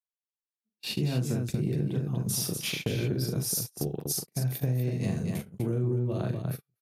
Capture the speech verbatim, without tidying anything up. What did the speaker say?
She has appeared on such shows as Sports Cafe and Pro Life.